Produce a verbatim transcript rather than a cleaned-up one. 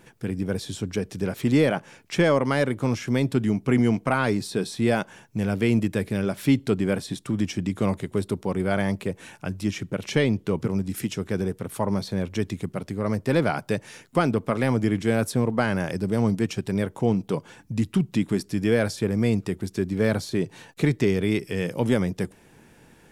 per i diversi soggetti della filiera. C'è ormai il riconoscimento di un premium price sia nella vendita che nell'affitto. Diversi studi ci dicono che questo può arrivare anche al dieci per cento per un edificio che ha delle performance energetiche particolarmente elevate. Quando parliamo di rigenerazione urbana e dobbiamo invece tener conto di tutti questi diversi elementi e questi diversi criteri, eh, ovviamente